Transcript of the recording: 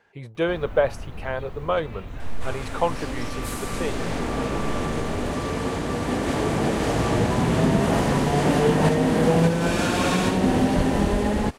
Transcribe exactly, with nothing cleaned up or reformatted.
He's doing the best he can at the moment, and he's contributing to the team.